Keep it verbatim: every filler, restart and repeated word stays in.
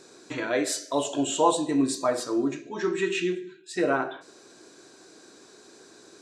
reais aos consórcios intermunicipais de saúde, cujo objetivo será